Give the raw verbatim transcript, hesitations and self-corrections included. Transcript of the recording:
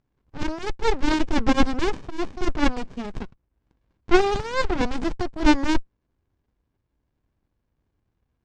मात्र बेलका बारेमा सोच्नु पर्ने थियो। पहिले भने जस्तो कुरा